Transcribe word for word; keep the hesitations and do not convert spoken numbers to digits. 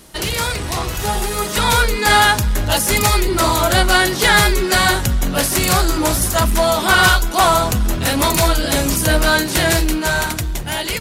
قسيم النار والجنة وسيع المصطفى حقا إمام الإنس والجنة.